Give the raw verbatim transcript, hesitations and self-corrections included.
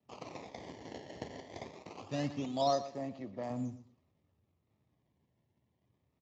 Thank you, Mark. Thank you, Ben.